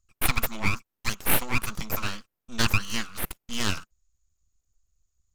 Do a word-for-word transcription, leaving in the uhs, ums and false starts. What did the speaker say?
some of them were like swords and things that I never used. Yeah.